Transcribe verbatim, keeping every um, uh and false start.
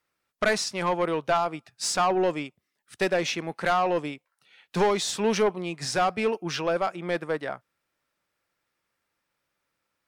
Presne hovoril Dávid Saulovi, vtedajšiemu kráľovi: tvoj služobník zabil už leva i medveďa.